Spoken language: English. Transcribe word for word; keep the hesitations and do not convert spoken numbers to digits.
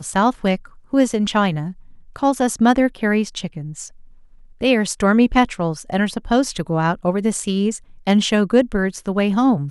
Southwick, who is in China, calls us Mother Carey's chickens. They are stormy petrels and are supposed to go out over the seas and show good birds the way home.